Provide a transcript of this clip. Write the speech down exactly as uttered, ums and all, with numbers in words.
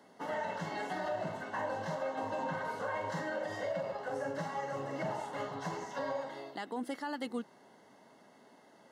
La concejala de Cultura